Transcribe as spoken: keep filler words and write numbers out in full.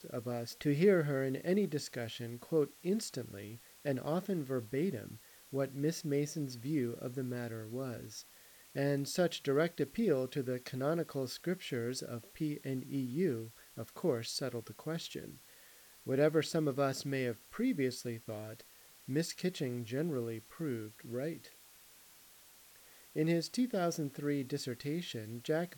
of us to hear her in any discussion quote instantly and often verbatim what Miss Mason's view of the matter was, and such direct appeal to the canonical scriptures of P and E U, of course, settled the question. Whatever some of us may have previously thought, Miss Kitching generally proved right. In his two thousand three dissertation, Jack